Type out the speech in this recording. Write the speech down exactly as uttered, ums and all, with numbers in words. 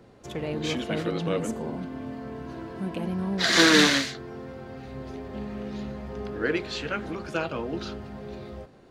Yesterday we were flirting in high school. We're getting old. Really? Because you don't look that old.